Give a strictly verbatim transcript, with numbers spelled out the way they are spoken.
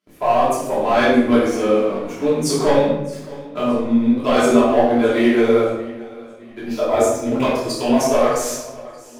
Fahrt zu vermeiden, über diese Stunden zu kommen. Ähm, reise dann auch in der Regel, bin ich da meistens montags bis donnerstags